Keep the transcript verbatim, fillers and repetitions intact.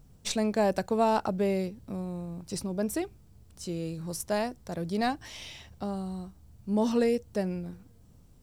Myšlenka je taková, aby uh, ti snoubenci, ti hosté, ta rodina, uh, mohli ten